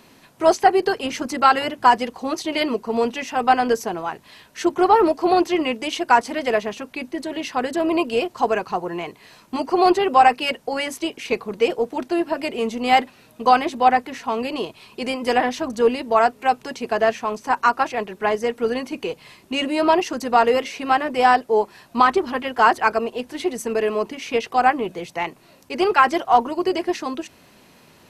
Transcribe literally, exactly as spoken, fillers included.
প্রস্তাবিত এই সচিবালয়ের কাজের খোঁজ নিলেন মুখ্যমন্ত্রী সর্বানন্দ সোনোয়াল। শুক্রবার মুখ্যমন্ত্রীর নির্দেশে কাছাড়ে জেলাশাসক কীর্তিজলি সরেজমিনে গিয়ে খবরাখবর নেন। মুখ্যমন্ত্রীর বরাকের ওএসডি শেখর দে ও পূর্ত বিভাগের ইঞ্জিনিয়ার গণেশ বরাককে সঙ্গে নিয়ে এদিন জেলাশাসক জলি বরাদপ্রাপ্ত ঠিকাদার সংস্থা আকাশ এন্টারপ্রাইজের প্রতিনিধিকে নির্মীয়মান সচিবালয়ের সীমানা দেয়াল ও মাটি ভরাটের কাজ আগামী একত্রিশে ডিসেম্বরের মধ্যে শেষ করার নির্দেশ দেন। এদিন কাজের অগ্রগতি দেখে সন্তুষ্ট